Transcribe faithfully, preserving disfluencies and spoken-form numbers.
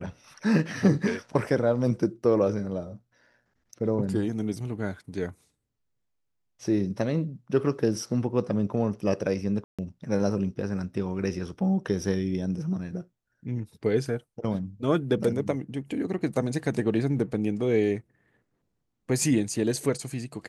Ok, porque realmente todo lo hacen al lado. Pero ok, bueno, en el mismo lugar, ya. sí, también yo creo que es un poco también como la tradición de cómo eran las Olimpiadas en la antigua Grecia, supongo que se vivían de esa manera. Mm, puede ser. Pero bueno, No, depende dale. también. Yo, yo, yo creo que también se categorizan dependiendo de, pues sí, en sí el esfuerzo físico